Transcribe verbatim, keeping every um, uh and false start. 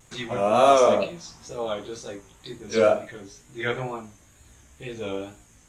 Oh. Seconds. So I just like did this yeah. one because the other one is a